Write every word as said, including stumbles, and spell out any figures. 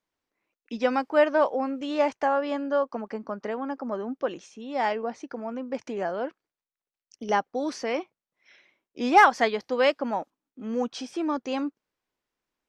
Y yo me acuerdo un día estaba viendo como que encontré una como de un policía, algo así como un investigador, y la puse y ya, o sea, yo estuve como muchísimo tiempo